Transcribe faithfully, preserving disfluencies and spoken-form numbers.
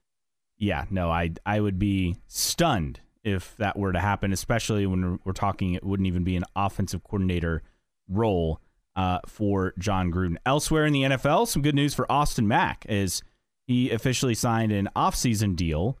yeah, no, I I would be stunned if that were to happen, especially when we're talking it wouldn't even be an offensive coordinator role uh, for Jon Gruden. Elsewhere in the N F L, some good news for Austin Mack as he officially signed an offseason deal